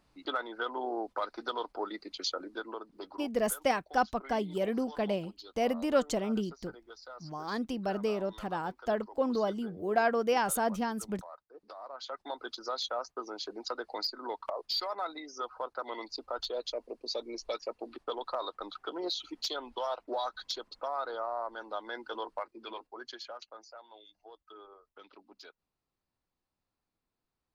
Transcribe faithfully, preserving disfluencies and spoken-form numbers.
la nivelul partidelor politice și a liderilor de grup. ಇದ್ ರಸ್ತೆ ಅಕ್ಕಪಕ್ಕ ಎರಡೂ ಕಡೆ ತೆರೆದಿರೋ ಚರಂಡಿ ಇತ್ತು. ವಾಂತಿ ಬರ್ದೇ ಇರೋ ಥರ ತಡ್ಕೊಂಡು ಅಲ್ಲಿ ಓಡಾಡೋದೇ ಅಸಾಧ್ಯ ಅನ್ಸ್ಬಿಡ್ತು. Dar, așa cum am precizat și astăzi în ședința de Consiliu Local, și o analiză foarte amănunțită a ceea ce a propus administrația publică locală, pentru că nu e suficient doar o acceptare a amendamentelor partidelor politice și asta înseamnă un vot uh, pentru buget.